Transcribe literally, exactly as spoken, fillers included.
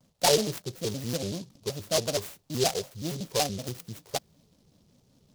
deine Spezialisierung, das ich glaube, dass ihr auf jeden Fall richtig klappt.